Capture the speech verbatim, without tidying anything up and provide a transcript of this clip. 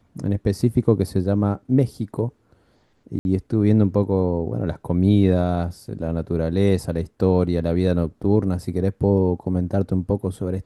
en específico que se llama México. Y estuve viendo un poco, bueno, las comidas, la naturaleza, la historia, la vida nocturna. Si querés puedo comentarte un poco sobre